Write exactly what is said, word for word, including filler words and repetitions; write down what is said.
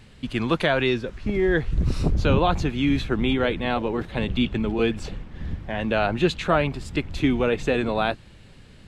You can lookout is up here, so lots of views for me right now, but we're kind of deep in the woods, and uh, I'm just trying to stick to what I said in the last